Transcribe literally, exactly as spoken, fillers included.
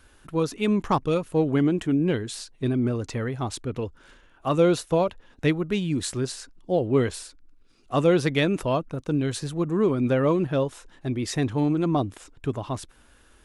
it was improper for women to nurse in a military hospital. Others thought they would be useless or worse. Others again thought that the nurses would ruin their own health and be sent home in a month to the hospital.